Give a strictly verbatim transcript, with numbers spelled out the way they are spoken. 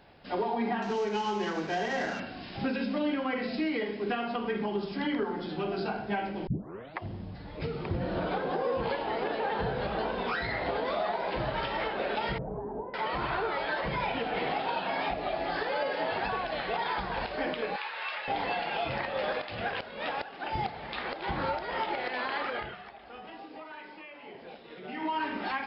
and what we have going on there with that air. Because there's really no way to see it without something called a streamer, which is what this theatrical...